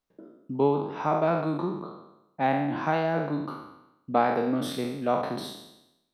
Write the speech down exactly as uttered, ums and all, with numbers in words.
both Habaguguk and Hayaguk by the Muslim locals.